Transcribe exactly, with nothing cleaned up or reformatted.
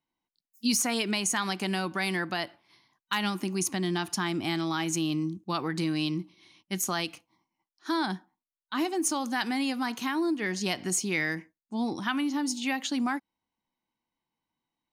you say it may sound like a no-brainer, but I don't think we spend enough time analyzing what we're doing. It's like, huh, I haven't sold that many of my calendars yet this year. Well, how many times did you actually market?